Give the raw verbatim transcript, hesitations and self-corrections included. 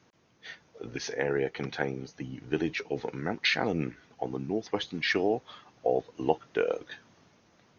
This area contains the village of Mount Shannon on the northwestern shore of Lough Derg.